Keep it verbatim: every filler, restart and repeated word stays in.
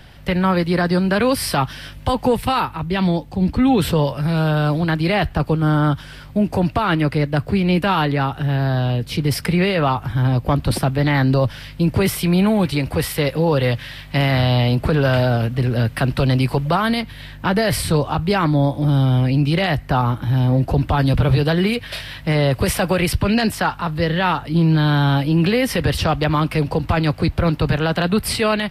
nove di Radio Onda Rossa. Poco fa abbiamo concluso eh, una diretta con eh, un compagno che da qui in Italia eh, ci descriveva eh, quanto sta avvenendo in questi minuti, in queste ore eh, in quel del cantone di Kobane. Adesso abbiamo eh, in diretta eh, un compagno proprio da lì. Eh, questa corrispondenza avverrà in uh, inglese, perciò abbiamo anche un compagno qui pronto per la traduzione.